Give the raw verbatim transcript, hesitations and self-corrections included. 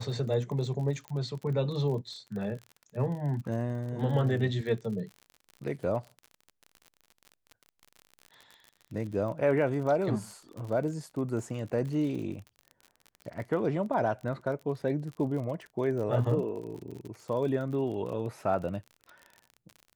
sociedade começou como a gente começou a cuidar dos outros, né? É um, é... uma maneira de ver também. Legal. Legal. É, eu já vi vários, que... vários estudos, assim, até de... A arqueologia é um barato, né? Os caras conseguem descobrir um monte de coisa lá, uhum. do... só olhando a ossada, né?